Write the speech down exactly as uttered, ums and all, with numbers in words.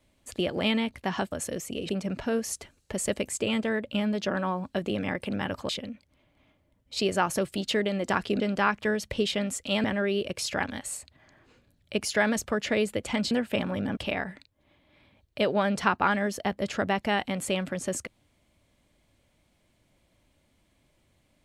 The Atlantic, the Huffington Association Post, Pacific Standard, and the Journal of the American Medical Association. She is also featured in the documentary Doctors, Patients, and documentary Extremis. Extremis portrays the tension of their family member care. It won top honors at the Tribeca and San Francisco.